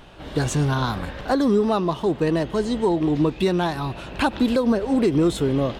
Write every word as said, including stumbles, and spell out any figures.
ပြန်စဉ်းစားရမယ်အဲ့လိုမျိုးမှမဟုတ်ဘဲနဲ့ဖွဲ့စည်းပုံကိုမပြင်နိုင်အောင်ထပ်ပြီးလုပ်မဲ့ဥပဒေမျိုးဆိုရင်တော့